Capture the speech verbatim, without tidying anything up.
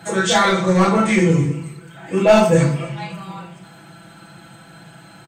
For the child of God, what do you do? You love them.